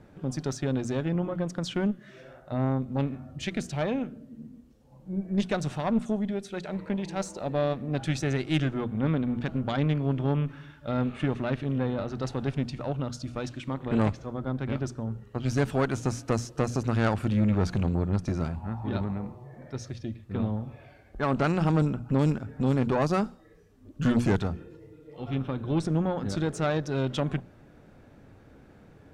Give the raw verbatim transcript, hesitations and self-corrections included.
Man sieht das hier an der Seriennummer ganz, ganz schön. Äh, man, ein schickes Teil, nicht ganz so farbenfroh, wie du jetzt vielleicht angekündigt hast, aber natürlich sehr, sehr edel wirken, ne? Mit einem fetten Binding rundherum, ähm, Tree of Life Inlay, also das war definitiv auch nach Steve Weiss Geschmack, weil genau. extravaganter ja. geht es kaum. Was mich sehr freut, ist, dass, dass, dass das nachher auch für die Universe genommen wurde, das Design. Ne? Ja, man, das ist richtig, ja. genau. Ja, und dann haben wir einen neuen, neuen Endorser, Dream Theater. Auf jeden Fall große Nummer ja. zu der Zeit, äh, Jump